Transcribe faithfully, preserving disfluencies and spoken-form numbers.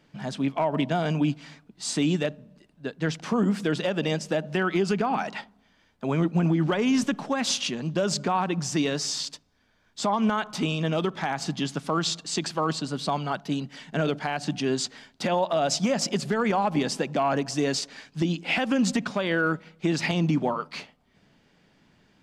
As we've already done, we see that there's proof, there's evidence that there is a God. And when we, when we raise the question, does God exist? Psalm nineteen and other passages, the first six verses of Psalm nineteen and other passages tell us, yes, it's very obvious that God exists. The heavens declare his handiwork.